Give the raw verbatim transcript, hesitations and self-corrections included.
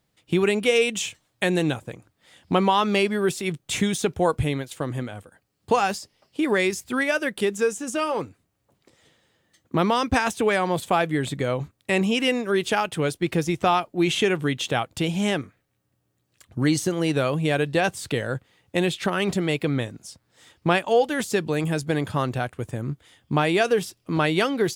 He would engage, and then nothing. My mom maybe received two support payments from him ever. Plus, he raised three other kids as his own. My mom passed away almost five years ago, and he didn't reach out to us because he thought we should have reached out to him. Recently, though, he had a death scare and is trying to make amends. My older sibling has been in contact with him. My other, my younger